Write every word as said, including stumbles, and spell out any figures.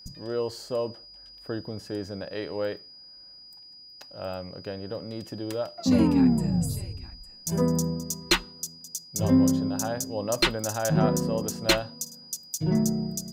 real sub frequencies in the eight oh eight. Um, again, you don't need to do that. J Cactus. J Cactus. Not much in the high, well, nothing in the hi-hat, it's all the snare.